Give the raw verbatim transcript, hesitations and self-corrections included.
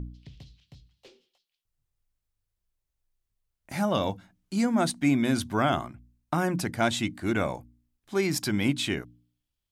Hello, you must be Miz Brown. I'm Takashi Kudo. Pleased to meet you.